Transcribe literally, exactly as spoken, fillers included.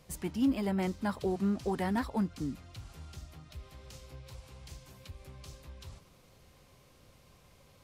das Bedienelement nach oben oder nach unten.